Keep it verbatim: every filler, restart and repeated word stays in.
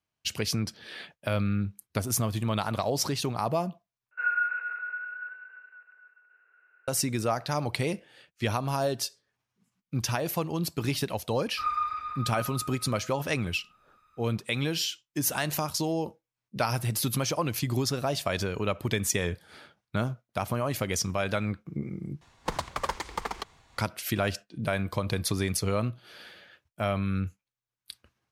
Entsprechend, ähm, das ist natürlich immer eine andere Ausrichtung, aber dass sie gesagt haben, okay, wir haben halt, ein Teil von uns berichtet auf Deutsch, ein Teil von uns berichtet zum Beispiel auch auf Englisch. Und Englisch ist einfach so, da hättest du zum Beispiel auch eine viel größere Reichweite oder potenziell. Ne? Darf man ja auch nicht vergessen, weil dann hat vielleicht deinen Content zu sehen, zu hören. Ähm,